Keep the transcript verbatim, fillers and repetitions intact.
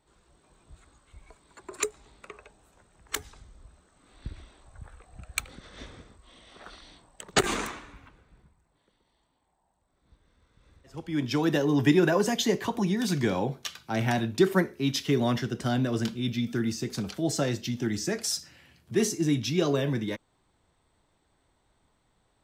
I hope you enjoyed that little video. That was actually a couple years ago. I had a different H K launcher at the time. That was an A G thirty-six and a full-size G thirty-six. This is a G L M, or the